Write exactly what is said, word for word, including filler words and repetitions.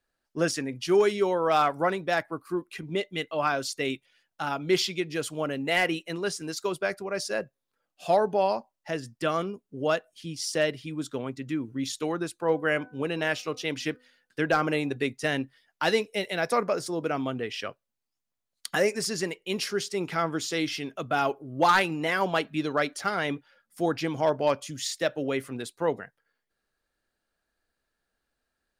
listen, enjoy your uh, running back recruit commitment, Ohio State. Uh, Michigan just won a natty. And listen, this goes back to what I said. Harbaugh has done what he said he was going to do. Restore this program, win a national championship. They're dominating the Big Ten. I think, and, and I talked about this a little bit on Monday's show. I think this is an interesting conversation about why now might be the right time for Jim Harbaugh to step away from this program.